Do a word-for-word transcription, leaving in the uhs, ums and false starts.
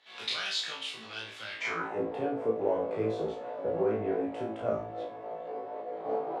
The glass comes from the manufacturer in ten-foot-long cases that weigh nearly two tons.